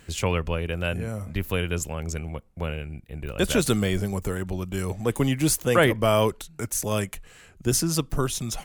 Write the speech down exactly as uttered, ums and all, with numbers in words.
his shoulder blade and then yeah. deflated his lungs and w- went in, into like it's that. Just amazing what they're able to do. Like when you just think right. about, it's like, this is a person's